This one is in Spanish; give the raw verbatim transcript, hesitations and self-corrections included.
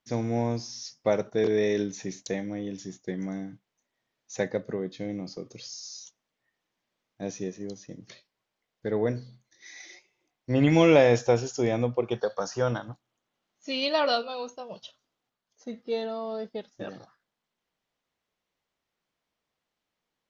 somos parte del sistema y el sistema saca provecho de nosotros. Así ha sido siempre. Pero bueno, mínimo la estás estudiando porque te apasiona, ¿no? Sí, la verdad me gusta mucho. Sí quiero ejercerla.